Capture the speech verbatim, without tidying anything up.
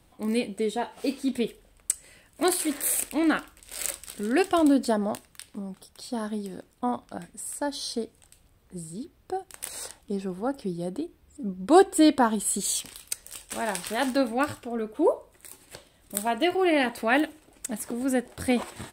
on est déjà équipé. Ensuite, on a le pain de diamant donc, qui arrive en euh, sachet zip. Et je vois qu'il y a des beautés par ici. Voilà, j'ai hâte de voir pour le coup. On va dérouler la toile. Est-ce que vous êtes prêts?